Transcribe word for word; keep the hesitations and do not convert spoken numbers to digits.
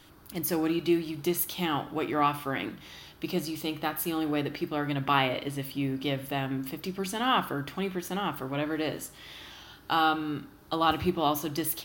And so what do you do? You discount what you're offering because you think that's the only way that people are going to buy it is if you give them fifty percent off or twenty percent off or whatever it is. Um, a lot of people also discount